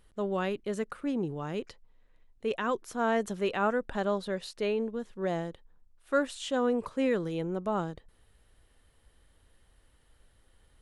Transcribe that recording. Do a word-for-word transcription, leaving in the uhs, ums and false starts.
The white is a creamy white. The outsides of the outer petals are stained with red, first showing clearly in the bud.